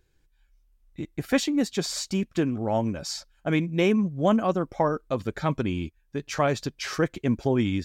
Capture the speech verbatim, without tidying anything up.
Fishing is just steeped in wrongness. I mean, name one other part of the company that tries to trick employees